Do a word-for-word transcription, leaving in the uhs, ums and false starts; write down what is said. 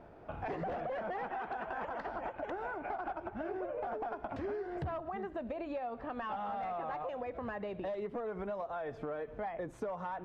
So when does the video come out uh, on that? Because I can't wait for my debut. Hey, you've heard of Vanilla Ice, right? Right. It's so hot